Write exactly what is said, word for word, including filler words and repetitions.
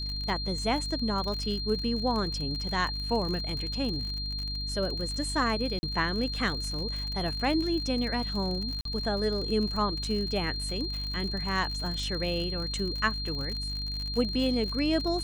that the zest of novelty would be wanting to that form of entertainment. So it was decided in family council that a friendly dinner at home, with a little impromptu dancing and perhaps a charade or two afterwards, would be an agreeable